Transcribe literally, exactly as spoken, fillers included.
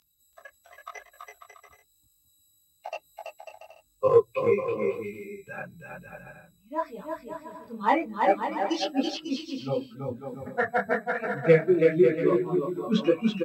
तुम्हारे तुम्हारे तुम्हारे